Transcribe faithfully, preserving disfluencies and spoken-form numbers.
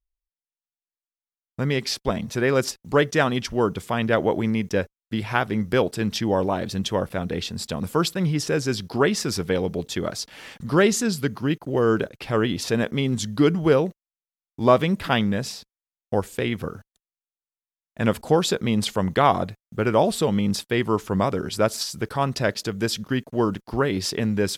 Let me explain. Today, let's break down each word to find out what we need to be having built into our lives, into our foundation stone. The first thing he says is grace is available to us. Grace is the Greek word charis, and it means goodwill, loving kindness, or favor. And of course it means from God, but it also means favor from others. That's the context of this Greek word grace in this